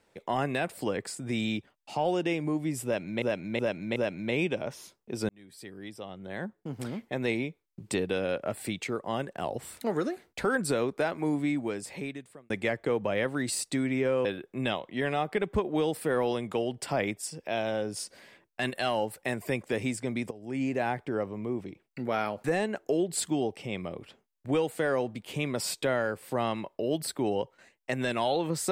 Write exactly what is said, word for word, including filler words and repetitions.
on Netflix, the Holiday Movies That Made, that made, that made, that made Us is a new series on there. Mm-hmm. And they did a, a feature on Elf. Oh, really? Turns out that movie was hated from the get-go by every studio. No, you're not going to put Will Ferrell in gold tights as an elf and think that he's going to be the lead actor of a movie. Wow. Then Old School came out. Will Ferrell became a star from Old School, and then all of a sudden,